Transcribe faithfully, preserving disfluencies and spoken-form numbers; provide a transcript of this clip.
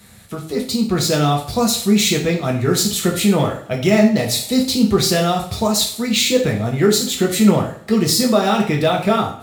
for fifteen percent off plus free shipping on your subscription order. Again, that's fifteen percent off plus free shipping on your subscription order. Go to Cymbiotika dot com.